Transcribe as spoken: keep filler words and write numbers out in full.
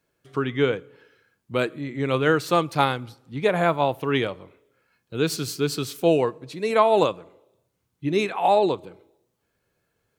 pretty good. But, you know, there are sometimes you got to have all three of them. Now, this is this is four, but you need all of them. You need all of them.